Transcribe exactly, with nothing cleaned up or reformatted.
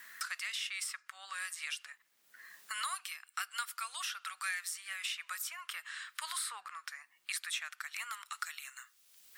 сходящиеся полы одежды. Ноги, одна в калоше, другая в зияющей ботинке, полусогнуты и стучат коленом о колено.